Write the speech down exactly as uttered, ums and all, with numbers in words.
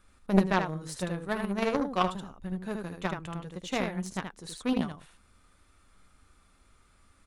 When the bell on the stove rang, they all got up, and Coco jumped onto the chair and snapped the screen off.